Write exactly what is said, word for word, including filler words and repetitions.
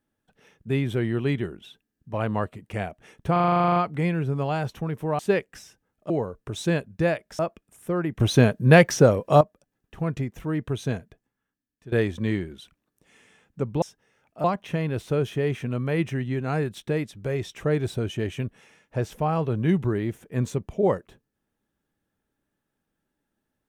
These are your leaders by market cap. Top gainers in the last twenty-four hours, six, four percent. Dex up thirty percent. Nexo up twenty-three percent. Today's news. The Blockchain Association, a major United States-based trade association, has filed a new brief in support